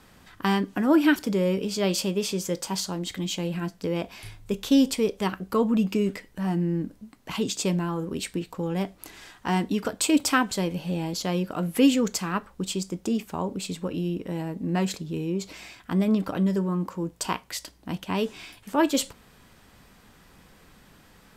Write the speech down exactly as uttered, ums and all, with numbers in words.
Um, and all you have to do is, as I say, this is the test, so I'm just going to show you how to do it. The key to it, that gobbledygook um, H T M L, which we call it, um, you've got two tabs over here. So you've got a visual tab, which is the default, which is what you uh, mostly use. And then you've got another one called text, okay? If I just